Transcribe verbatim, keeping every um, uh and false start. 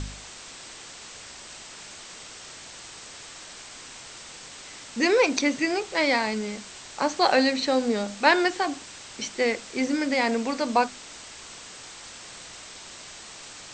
Değil mi? Kesinlikle yani. Asla öyle bir şey olmuyor. Ben mesela işte İzmir'de yani burada bak